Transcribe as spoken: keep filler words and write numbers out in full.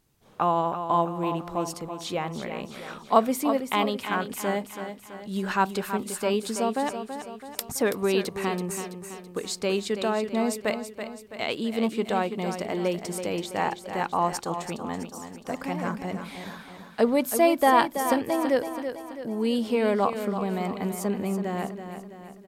are are really positive generally. Obviously, with any cancer, you have different stages of it, so it really depends which stage you're diagnosed, but even if you're diagnosed at a later stage, there, there are still treatments that can happen. I would say that something that we hear a lot from women, and something that